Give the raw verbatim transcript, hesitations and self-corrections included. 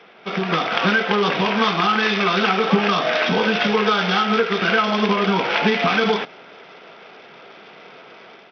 നിനക്കുള്ള സ്വർണ്ണ നാണയങ്ങൾ അതിനകത്തുണ്ട്, ചോദിച്ചുകൊണ്ട് ഞാൻ നിനക്ക് തരാമെന്ന് പറഞ്ഞു. നീ തലപൊക്കി